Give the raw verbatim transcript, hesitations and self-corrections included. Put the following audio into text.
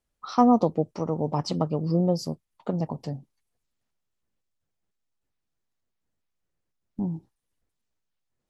하나도 못 부르고 마지막에 울면서 끝내거든. 응.